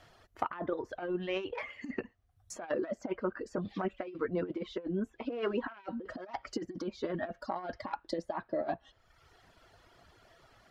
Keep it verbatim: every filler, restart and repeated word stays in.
for adults only. So let's take a look at some of my favourite new additions. Here we have the collector's edition of Cardcaptor Sakura.